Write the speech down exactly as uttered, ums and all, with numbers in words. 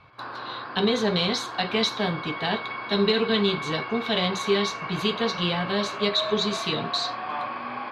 A més a més, aquesta entitat també organitza conferències, visites guiades i exposicions.